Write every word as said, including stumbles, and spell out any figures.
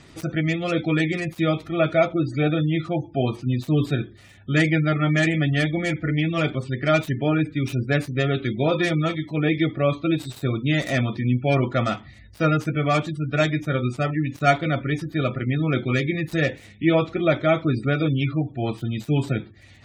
sa preminuloj koleginici otkrila kako izgledao njihov poslednji susret. Legendarna Merima Njegomir preminula je posle kraće bolesti u šezdeset devetoj godini, a mnogi kolege oprostali su se od nje emotivnim porukama. Sada se pevačica Dragica Radosavljević-Sakana prisetila preminule koleginice i otkrila kako izgledao njihov poslednji susret.